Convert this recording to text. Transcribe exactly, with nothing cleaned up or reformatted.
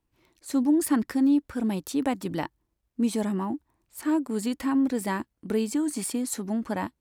सुबुं सानखोनि फोरमायथि बादिब्ला, मिज'रामआव सा गुजिथाम रोजा ब्रैजौ जिसे सुबुंफोरा